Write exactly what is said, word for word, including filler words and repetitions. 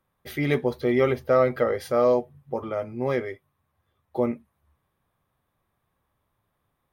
El desfile posterior estaba encabezado por la nueve, con